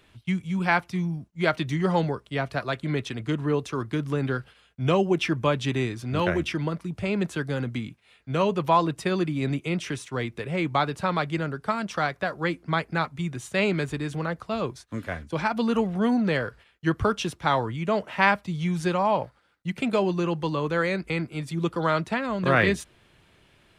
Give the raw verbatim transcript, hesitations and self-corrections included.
You you have to you have to do your homework. You have to, like you mentioned, a good realtor, a good lender. Know what your budget is. Know okay. what your monthly payments are going to be. Know the volatility in the interest rate that, hey, by the time I get under contract, that rate might not be the same as it is when I close. Okay. So have a little room there. Your purchase power, you don't have to use it all. You can go a little below there. And, and as you look around town, there right. is